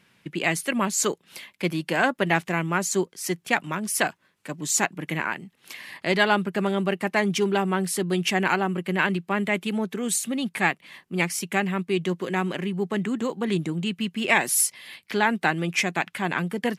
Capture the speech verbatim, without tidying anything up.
B P S termasuk ketika pendaftaran masuk setiap mangsa ke pusat berkenaan. Dalam perkembangan berkaitan, jumlah mangsa bencana alam berkenaan di Pantai Timur terus meningkat, menyaksikan hampir dua puluh enam ribu penduduk berlindung di P P S. Kelantan mencatatkan angka tertinggi